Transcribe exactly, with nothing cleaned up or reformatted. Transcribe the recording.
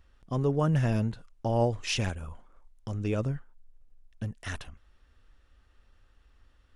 On the one hand, all shadow. On the other, an atom.